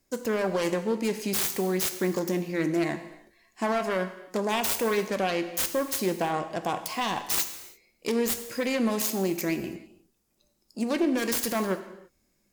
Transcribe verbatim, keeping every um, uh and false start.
a throwaway. There will be a few stories sprinkled in here and there. However, the last story that I spoke to you about, about Taps, it was pretty emotionally draining. You wouldn't have noticed it on the